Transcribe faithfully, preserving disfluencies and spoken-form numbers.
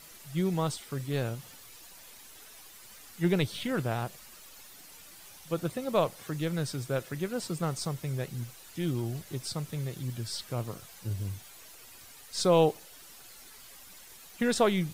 you must forgive. You're going to hear that. But the thing about forgiveness is that forgiveness is not something that you do, it's something that you discover. Mm-hmm. So here's how you